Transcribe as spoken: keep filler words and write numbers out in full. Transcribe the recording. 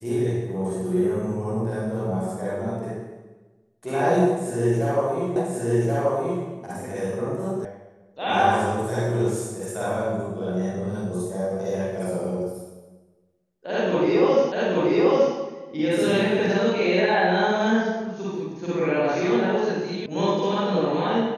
Sí, como si tuviera un, un tanto más calmante. Clyde se dejaba oír, se dejaba oír, hasta que de pronto ah, los obstáculos estaban planeando una emboscada, eran cazadores. Ay, por Dios, ay, por Dios. Y yo todavía pensando que era nada más su, su programación, algo sencillo, un autómata normal.